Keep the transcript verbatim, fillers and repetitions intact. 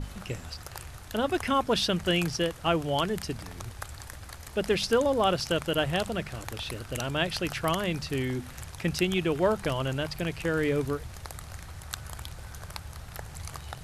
podcast. And I've accomplished some things that I wanted to do, but there's still a lot of stuff that I haven't accomplished yet that I'm actually trying to continue to work on, and that's going to carry over